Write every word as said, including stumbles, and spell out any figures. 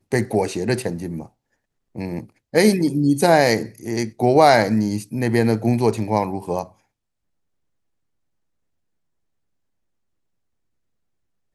被裹挟着前进嘛。嗯，哎，你你在呃国外，你那边的工作情况如何？